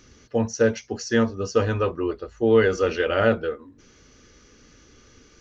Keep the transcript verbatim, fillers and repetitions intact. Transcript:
vírgula sete por cento da sua renda bruta. Foi exagerada?